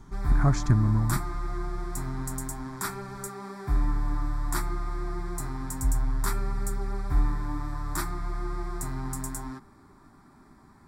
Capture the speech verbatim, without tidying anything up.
hushed him a moment.